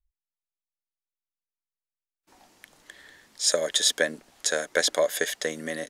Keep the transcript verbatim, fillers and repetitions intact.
So I just spent uh, best part of fifteen minutes